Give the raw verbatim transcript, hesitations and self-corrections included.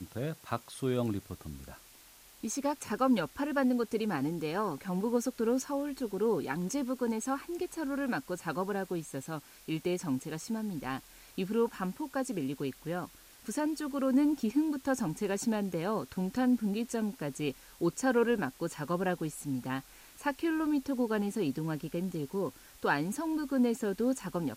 센터의 박소영 리포터입니다. 이 시각 작업 여파를 받는 곳들이 많은데요. 경부고속도로 서울 쪽으로 양재 부근에서 한 개 차로를 막고 작업을 하고 있어서 일대의 정체가 심합니다. 이후로 반포까지 밀리고 있고요. 부산 쪽으로는 기흥부터 정체가 심한데요. 동탄 분기점까지 오 차로를 막고 작업을 하고 있습니다. 사 킬로미터 구간에서 이동하기가 힘들고 또 안성 부근에서도 작업 여파